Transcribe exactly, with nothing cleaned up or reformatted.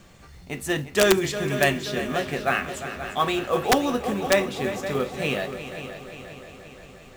It's a Doge convention, look at that. I mean, of all the conventions to appear,